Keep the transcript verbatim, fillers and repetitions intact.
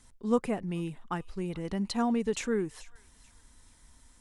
"Look at me," I pleaded, "and tell me the truth."